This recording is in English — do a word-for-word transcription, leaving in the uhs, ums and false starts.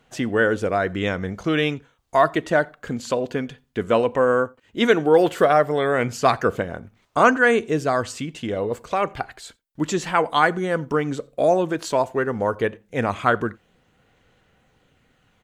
he wears at I B M, including architect, consultant, developer, even world traveler and soccer fan. Andre is our C T O of Cloud Paks, which is how I B M brings all of its software to market in a hybrid.